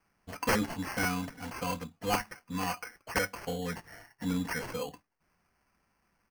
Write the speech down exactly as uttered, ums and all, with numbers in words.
The crow from town and saw the black mark jerk forward and into Phil.